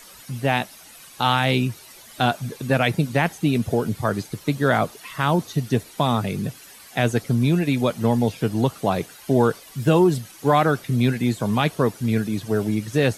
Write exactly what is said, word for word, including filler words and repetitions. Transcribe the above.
that I uh, that I think that's the important part, is to figure out how to define as a community what normal should look like for those broader communities or micro communities where we exist,